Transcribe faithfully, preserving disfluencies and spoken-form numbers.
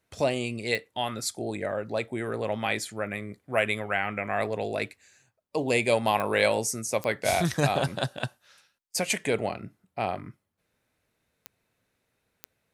playing it on the schoolyard like we were little mice running, riding around on our little like Lego monorails and stuff like that. Um, such a good one. Um,